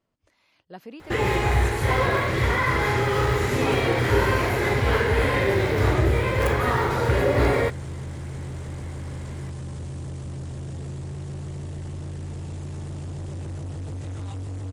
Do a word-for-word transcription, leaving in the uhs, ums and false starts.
La ferita